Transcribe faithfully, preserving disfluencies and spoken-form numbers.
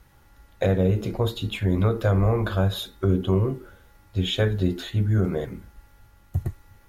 Elle a été constituée notamment grâce aux dons des chefs des tribus eux-mêmes.